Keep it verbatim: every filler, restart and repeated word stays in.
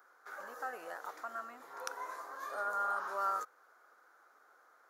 ini kali ya, apa namanya, uh, buah